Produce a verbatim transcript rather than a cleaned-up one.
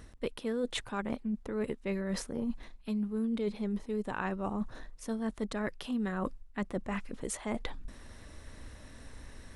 But Killich caught it and threw it vigorously, and wounded him through the eyeball, so that the dart came out at the back of his head.